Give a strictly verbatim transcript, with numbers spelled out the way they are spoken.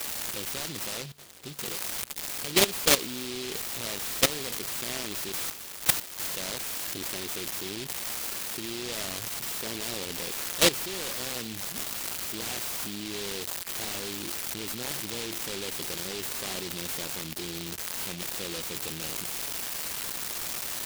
They said McCoy. He did it. I noticed that you have started up the sounds itself, P twenty-six D. Could you uh, explain that a little bit? Oh, sure. Um, last year, I was not very prolific, and I always prided myself on being somewhat prolific in that